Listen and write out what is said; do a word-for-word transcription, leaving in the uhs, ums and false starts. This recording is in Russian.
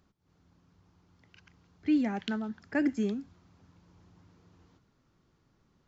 Приятного. Как день?